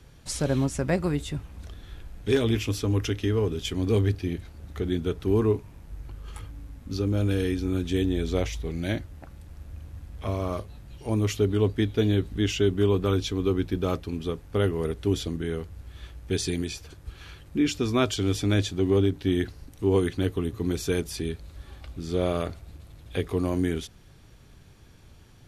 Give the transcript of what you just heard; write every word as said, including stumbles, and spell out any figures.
Profesore Musabegoviću? Ja lično sam očekivao da ćemo dobiti kandidaturu. Za mene je iznenađenje zašto ne. A ono što je bilo pitanje više je bilo da li ćemo dobiti datum za pregovore. Tu sam bio pesimista. Ništa značajno se neće dogoditi u ovih nekoliko meseci za ekonomiju.